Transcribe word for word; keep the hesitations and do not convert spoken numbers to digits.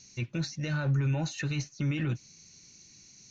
considérablement surestimé le